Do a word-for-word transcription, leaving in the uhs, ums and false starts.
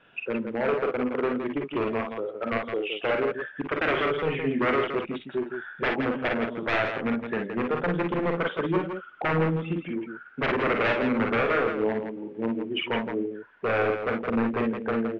Portanto, demora para não perdermos aquilo que é a nossa, a nossa história e passar as gerações vindouras para que isto, de alguma forma, se vá permanecendo. E então estamos aqui numa parceria com o município da Ribeira Brava, na Madeira, onde o Visconde também tem, tem